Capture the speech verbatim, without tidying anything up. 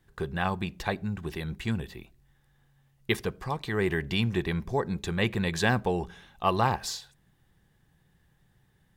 could now be tightened with impunity. If the procurator deemed it important to make an example, alas!